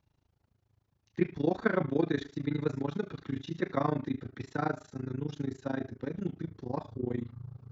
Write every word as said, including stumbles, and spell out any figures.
ты плохо работаешь, к тебе невозможно подключить аккаунты и подписаться на нужные сайты, поэтому ты плохой.